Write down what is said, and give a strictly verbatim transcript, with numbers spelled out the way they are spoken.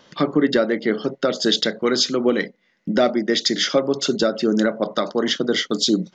ফাখুরিজাদেকে হত্যার চেষ্টা করেছিল বলে দাবি দেশটির সর্বোচ্চ জাতীয় নিরাপত্তা পরিষদের সচিব